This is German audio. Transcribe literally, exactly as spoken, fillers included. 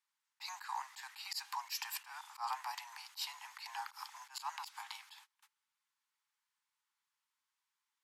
Pinke und türkise Buntstifte waren bei den Mädchen im Kindergarten besonders beliebt.